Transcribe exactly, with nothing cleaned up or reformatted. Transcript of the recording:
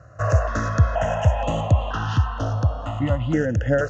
We are here in Paris,